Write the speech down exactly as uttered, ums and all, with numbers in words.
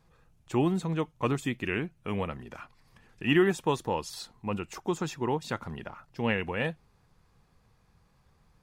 좋은 성적 거둘 수 있기를 응원합니다. 일요일 스포츠 스포츠 먼저 축구 소식으로 시작합니다. 중앙일보의